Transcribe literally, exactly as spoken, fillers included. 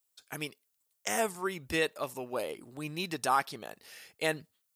I mean, every bit of the way we need to document. And